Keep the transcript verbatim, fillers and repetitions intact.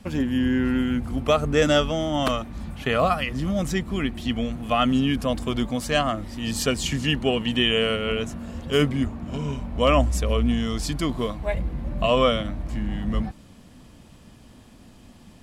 J'ai vu le groupe Ardennes avant, euh, je fais ah, il y a du monde, c'est cool. Et puis bon, vingt minutes entre deux concerts, si ça suffit pour vider le, le, le but. Oh, voilà, non, c'est revenu aussitôt quoi. Ouais. Ah ouais, puis même.